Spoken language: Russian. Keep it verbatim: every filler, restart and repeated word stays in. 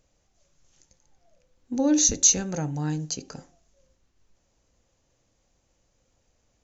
больше чем романтика